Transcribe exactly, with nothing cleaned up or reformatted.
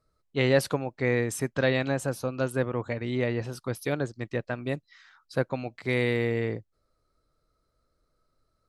Y ellas como que se traían esas ondas de brujería y esas cuestiones, mi tía también. O sea, como que